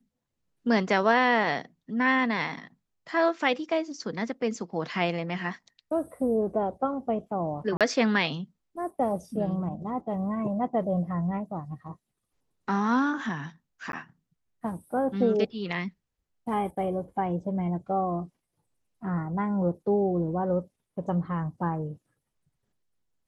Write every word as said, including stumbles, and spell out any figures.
เหมือนจะว่าน่านน่ะถ้ารถไฟที่ใกล้สุดๆน่าจะเป็นสุโขทัยเลยไหมคะก็คือจะต้องไปต่อหรือค่ะว่าเชียงใหม่น่าจะอืเชียงใหม่มน่าจะง่ายน่าจะเดินทางง่ายกว่านะคะอ๋อค่ะค่ะค่ะก็อืมคือก็ดีนะใช่ไปรถไฟใช่ไหมแล้วก็อ่านั่งรถตู้หรือว่ารถประจำทางไป